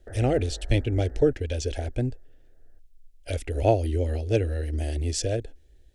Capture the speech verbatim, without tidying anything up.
An artist painted my portrait as it happened. After all, you are a literary man, he said.